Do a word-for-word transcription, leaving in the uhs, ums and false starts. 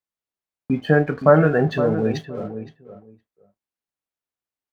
We turned the planet into a waste, bro.